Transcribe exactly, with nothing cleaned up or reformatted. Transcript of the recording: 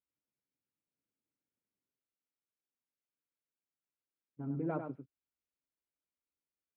كان بيلعب في